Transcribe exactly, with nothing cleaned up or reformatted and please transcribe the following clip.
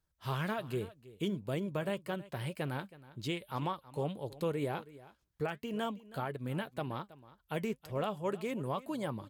ᱦᱟᱦᱟᱲᱟᱜ ᱜᱮ ! ᱤᱧ ᱵᱟᱹᱧ ᱵᱟᱰᱟᱭ ᱠᱟᱱ ᱛᱟᱦᱮᱸ ᱠᱟᱱᱟ ᱡᱮ ᱟᱢᱟᱜ ᱠᱚᱢ ᱚᱠᱛᱚ ᱨᱮᱭᱟᱜ ᱯᱞᱟᱴᱤᱱᱟᱢ ᱠᱟᱨᱰ ᱢᱮᱱᱟᱜ ᱛᱟᱢᱟ ᱾ ᱟᱹᱰᱤ ᱛᱷᱚᱲᱟ ᱦᱚᱲ ᱜᱮ ᱱᱚᱣᱟ ᱠᱚ ᱧᱟᱢᱟ ᱾